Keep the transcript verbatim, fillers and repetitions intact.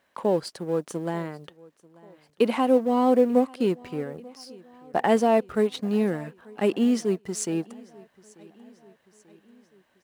course towards the land. It had a wild and rocky appearance, but as I approached nearer, I easily perceived